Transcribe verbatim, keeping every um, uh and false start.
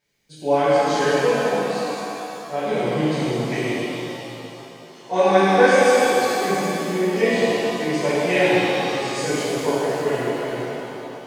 Likes and share platforms, uh, you know, YouTube and Vimeo. Online presence tools, instant communication, things like Gamma, which is essentially a corporate Twitter.